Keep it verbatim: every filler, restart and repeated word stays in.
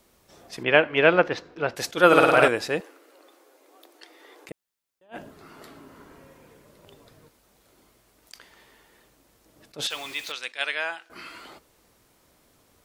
Sí, mirad, mirad la, te la textura de las paredes, ¿eh? Estos segunditos de carga